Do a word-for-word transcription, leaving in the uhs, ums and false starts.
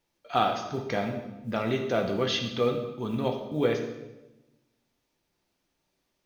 à Spokane, dans l'État de Washington, au nord-ouest.